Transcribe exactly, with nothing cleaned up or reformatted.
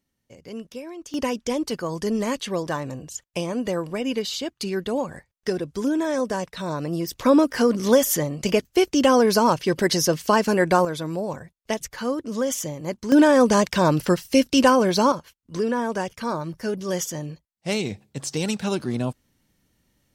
and guaranteed identical to natural diamonds. And they're ready to ship to your door. Go to Blue Nile dot com and use promo code LISTEN to get fifty dollars off your purchase of five hundred dollars or more. That's code LISTEN at Blue Nile dot com for fifty dollars off. Blue Nile dot com, code LISTEN. Hey, it's Danny Pellegrino.